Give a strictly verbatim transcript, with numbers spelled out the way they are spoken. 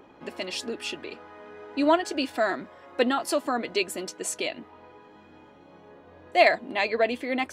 the finished loop should be. You want it to be firm, but not so firm it digs into the skin. There, now you're ready for your next